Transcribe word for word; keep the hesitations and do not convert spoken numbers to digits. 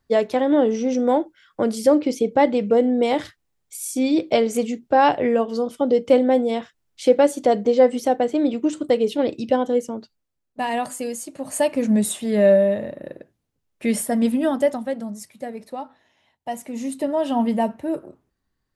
Il y a carrément un jugement en disant que c'est pas des bonnes mères si elles éduquent pas leurs enfants de telle manière. Je sais pas si tu as déjà vu ça passer, mais du coup, je trouve ta question, elle est hyper intéressante. Bah alors c'est aussi pour ça que je me suis euh, que ça m'est venu en tête en fait d'en discuter avec toi parce que justement j'ai envie d'un peu